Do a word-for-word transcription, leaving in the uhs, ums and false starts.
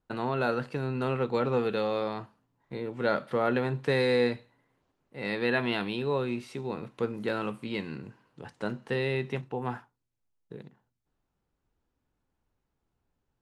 No, la verdad es que no, no lo recuerdo, pero eh, pra- probablemente eh, ver a mi amigo y sí, bueno, después ya no los vi en bastante tiempo más. Sí.